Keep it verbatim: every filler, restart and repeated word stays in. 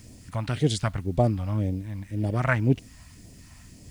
El contagio se está preocupando, ¿no? En, en, en Navarra hay mucho.